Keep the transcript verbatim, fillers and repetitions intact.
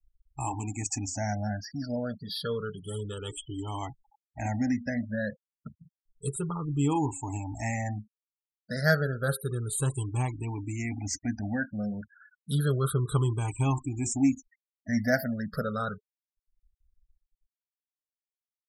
uh, when he gets to the sidelines, he's going to link his shoulder to gain that extra yard. And I really think that it's about to be over for him. And they haven't invested in the second back that would be able to split the workload. Even with him coming back healthy this week, they definitely put a lot of